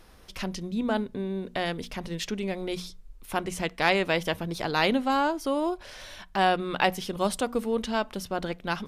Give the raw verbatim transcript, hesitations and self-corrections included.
Ich kannte niemanden, ähm, ich kannte den Studiengang nicht, fand ich es halt geil, weil ich da einfach nicht alleine war, so. Ähm, als ich in Rostock gewohnt habe, das war direkt nach dem